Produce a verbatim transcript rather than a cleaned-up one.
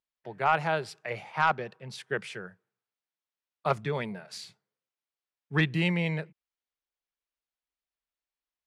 Well, God has a habit in Scripture of doing this, redeeming